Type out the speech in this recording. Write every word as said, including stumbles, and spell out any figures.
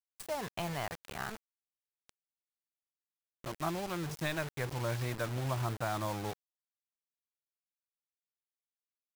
sen energian? No, mä luulen, että se energia tulee siitä, että mullahan tää on ollut